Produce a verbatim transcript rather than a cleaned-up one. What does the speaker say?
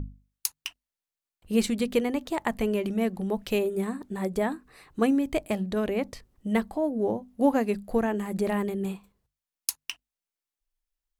Gĩcunjĩ kĩnene kĩa ateng'eri me ngumo Kenya na nja moimĩte Eldoret na koguo gũgagĩkũra na njĩra nene.